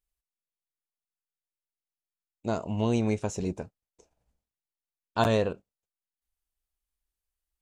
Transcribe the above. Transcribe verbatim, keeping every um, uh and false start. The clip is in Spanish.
No, muy, muy facilito. A ver,